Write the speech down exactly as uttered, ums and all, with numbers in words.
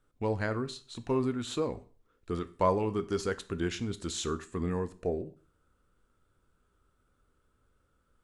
Well, Hatteras, suppose it is so. Does it follow that this expedition is to search for the North Pole?